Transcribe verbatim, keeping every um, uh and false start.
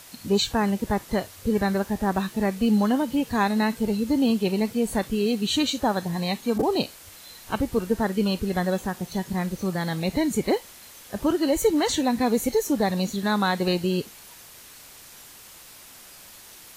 දේශපාලනික පැත්ත පිළිබඳව කතා බහ කරද්දී මොන වගේ කාරණා කෙරෙහිද මේ ගෙවිලා ගිය සතියේ විශේෂිත අවධානයක් යොමු වුණේ? අපි පුරුදු පරිදි මේ පිළිබඳව සාකච්ඡා කරන්න සූදානම් මෙතෙන් සිට පුරුදු ලෙසින්ම ශ්‍රී ලංකාවේ සිට සූදානම් සිටින මාධ්‍යවේදී